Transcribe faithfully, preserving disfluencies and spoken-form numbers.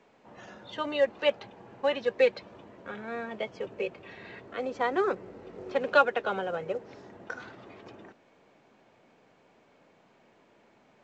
Show me your pet. Where is your pet? Ah, that's your pet. Ani sano? Sano ka bata kamala bandiyo?